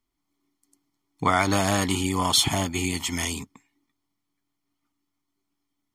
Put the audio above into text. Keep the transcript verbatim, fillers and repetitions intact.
وعلى آله وأصحابه أجمعين.